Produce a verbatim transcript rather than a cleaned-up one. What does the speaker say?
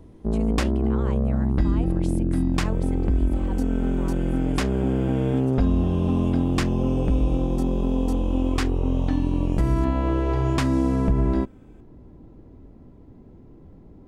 To the naked eye, there are five or six thousand of these habitable bodies